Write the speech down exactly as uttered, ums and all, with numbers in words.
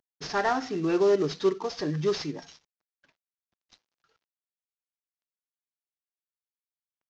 los árabes y luego de los turcos selyúcidas.